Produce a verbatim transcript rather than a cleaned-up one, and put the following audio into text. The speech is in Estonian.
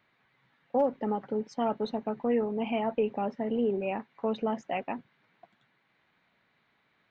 Ootamatult saabus aga koju mehe abikaasa Lilia koos lastega.